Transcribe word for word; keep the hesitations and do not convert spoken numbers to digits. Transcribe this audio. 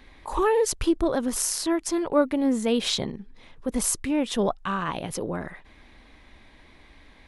Corns people of a certain organization, with a spiritual eye, as it were.